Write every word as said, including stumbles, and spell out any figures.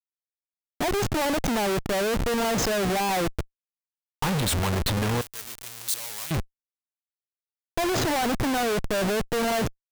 I just wanted to know if everything was alright. I just wanted to know if everything was alright. I just wanted to know if everything was